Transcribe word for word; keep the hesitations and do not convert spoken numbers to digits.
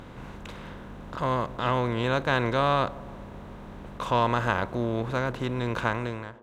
เขาเอาอย่างนี้แล้วกันก็คอมาหากูสักอาทิตย์หนึ่งครั้งหนึ่งนะ